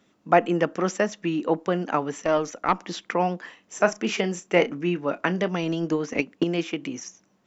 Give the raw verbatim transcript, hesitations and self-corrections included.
But in the process, we opened ourselves up to strong suspicions that we were undermining those initiatives.